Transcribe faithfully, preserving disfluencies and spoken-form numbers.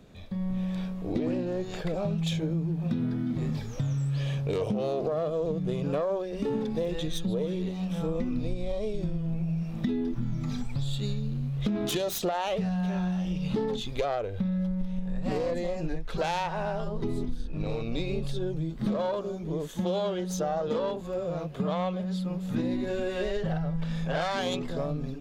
Will it come true? The whole world, they know it. They just waiting for me and you. She just like I, she got her head in the clouds. No need to be golden before it's all over. I promise we'll figure it out. I ain't coming